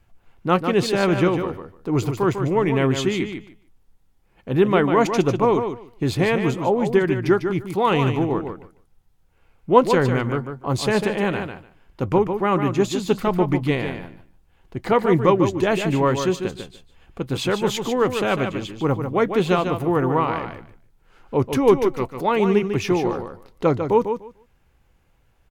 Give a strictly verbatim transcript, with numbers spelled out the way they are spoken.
knocking a savage over. That was the first warning I received. And in my rush to the boat, his hand was always there to jerk me flying aboard. Once I remember, on Santa Ana, the boat grounded just as the trouble began. The covering boat was dashing to our assistance, but the several score of savages would have wiped us out before it arrived. Otoo took a flying leap ashore, dug both